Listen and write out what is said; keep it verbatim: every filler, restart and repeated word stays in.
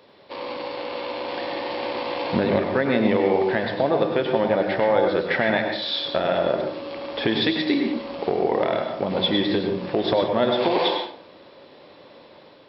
And then you want to bring in your transponder. The first one we're going to try is a Tranax uh, two sixty, or uh, one that's used in full-size motorsports.